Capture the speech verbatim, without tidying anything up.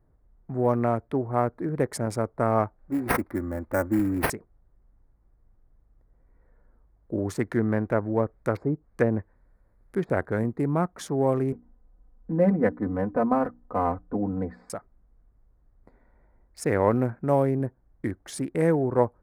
vuonna tuhatyhdeksänsataaviisikymmentäviisi. kuusikymmentä vuotta sitten pysäköintimaksu oli neljäkymmentä markkaa tunnissa. Se on noin yksi euro